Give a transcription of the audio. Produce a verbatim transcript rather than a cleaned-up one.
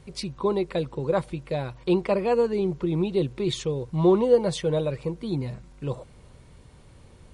Chicone Calcográfica, encargada de imprimir el peso, moneda nacional argentina. Los